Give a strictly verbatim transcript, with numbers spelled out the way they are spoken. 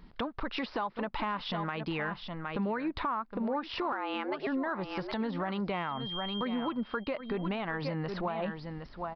Don't put yourself in a passion, my dear. The more you talk, the more sure I am that your nervous system is running down, or you wouldn't forget good manners in this way.